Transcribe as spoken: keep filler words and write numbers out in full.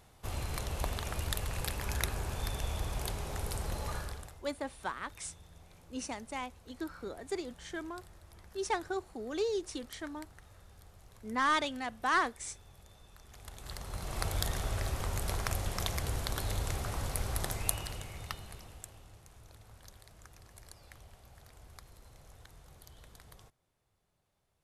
With a fox， 你想在一个盒子里吃吗？你想和狐狸一起吃吗？ Not in a box.